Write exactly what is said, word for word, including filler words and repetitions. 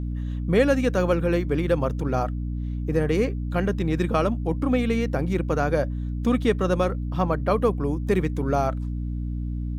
மேலதிக தகவல்களை வெளியிட மறுத்துள்ளார். இதனிடையே கண்டத்தின் எதிர்காலம் ஒற்றுமையிலேயே தங்கியிருப்பதாக துருக்கிய பிரதமர் அஹமட் டவுட்டோக்லு தெரிவித்துள்ளார்.